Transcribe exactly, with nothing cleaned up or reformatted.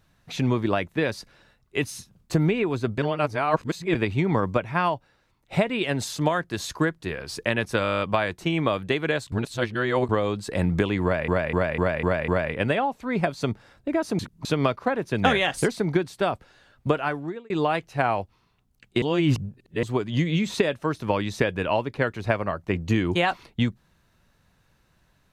action movie like this, it's to me it was a bit of the humor, but how heady and smart the script is, and it's a by a team of David S. Rhodes and Billy Ray, Ray, Ray, Ray, Ray, Ray, and they all three have some. They got some some uh, credits in there. Oh yes, there's some good stuff. But I really liked how it is what you you said. First of all, you said that all the characters have an arc. They do. Yep. You